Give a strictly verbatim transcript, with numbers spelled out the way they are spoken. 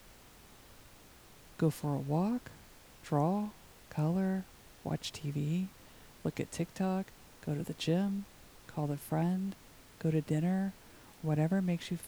Go for a walk, draw, color, watch T V, look at TikTok, go to the gym, call a friend, go to dinner, whatever makes you